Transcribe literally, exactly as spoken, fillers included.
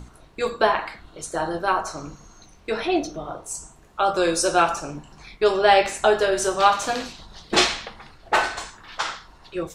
Your back is that of Aten. Your handparts are those of Aten. Your legs are those of Aten. Your